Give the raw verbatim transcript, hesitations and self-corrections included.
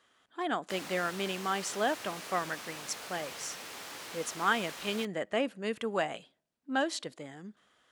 I don't think there are many mice left on Farmer Green's place. It's my opinion that they've moved away, most of them.